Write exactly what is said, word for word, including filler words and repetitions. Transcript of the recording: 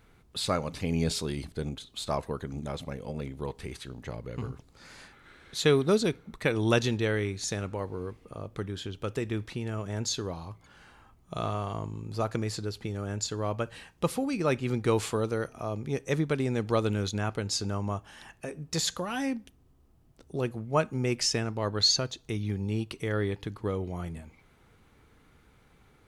simultaneously, then stopped working. That was my only real tasting room job ever. Mm-hmm. So those are kind of legendary Santa Barbara uh, producers, but they do Pinot and Syrah. Um, Zaca Mesa does Pinot and Syrah. But before we like even go further, um, you know, everybody and their brother knows Napa and Sonoma. Uh, describe like what makes Santa Barbara such a unique area to grow wine in.